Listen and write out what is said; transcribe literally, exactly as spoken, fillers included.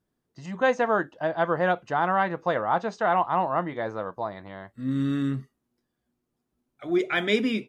Did you guys ever ever hit up John or I to play Rochester? I don't I don't remember you guys ever playing here. Mm, we I maybe